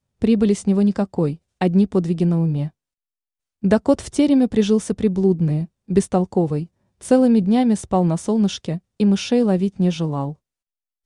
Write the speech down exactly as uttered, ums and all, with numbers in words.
Прибыли с него никакой, одни подвиги на уме. Да кот в тереме прижился приблудный, бестолковый, целыми днями спал на солнышке и мышей ловить не желал.